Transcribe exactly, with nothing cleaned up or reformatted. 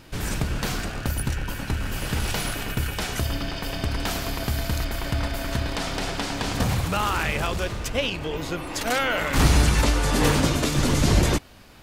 My, how the tables have turned!